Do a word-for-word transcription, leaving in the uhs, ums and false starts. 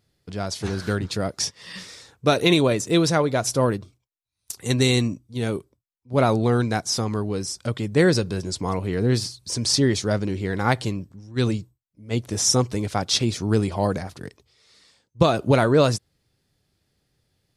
Apologize for those dirty trucks. But anyways, it was how we got started. And then, you know, what I learned that summer was, okay, there's a business model here. There's some serious revenue here, and I can really make this something if I chase really hard after it. But what I realized